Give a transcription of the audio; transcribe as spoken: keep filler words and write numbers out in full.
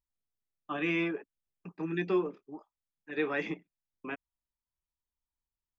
अरे तुमने तो, अरे भाई, मैं